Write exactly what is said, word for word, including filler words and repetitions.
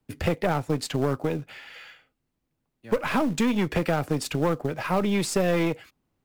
picked athletes to work with. Yep. But how do you pick athletes to work with? How do you say,